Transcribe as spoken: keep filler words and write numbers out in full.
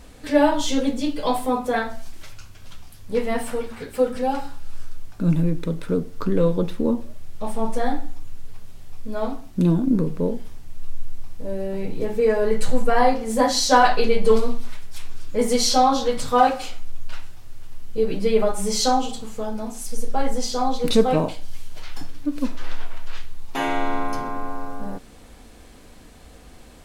Folklore juridique enfantin. Il y avait un folk- folklore On n'avait pas de folklore autrefois. Enfantin Non Non, bah pas. Euh, il y avait euh, les trouvailles, les achats et les dons, les échanges, les trocs. Il devait y avoir des échanges autrefois, non? Ça se faisait pas les échanges, les trocs? Pas. Je sais pas.